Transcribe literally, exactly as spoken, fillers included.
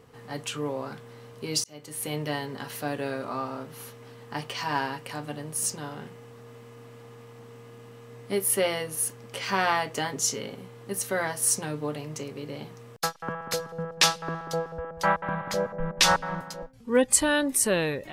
a drawer. You just had to send in a photo of a car covered in snow. It says Ka Danche. It's for a snowboarding D V D. Return to